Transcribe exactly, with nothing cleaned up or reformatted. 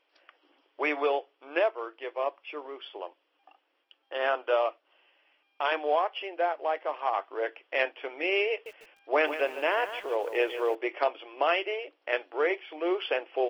We will never give up Jerusalem. And uh, I'm watching that like a hawk, Rick. And to me, when the natural Israel becomes mighty and breaks loose and